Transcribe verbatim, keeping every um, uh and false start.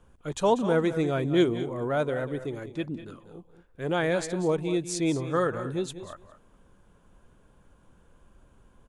I told him everything I knew, or rather everything I didn't know, and I asked him what he had seen or heard on his part.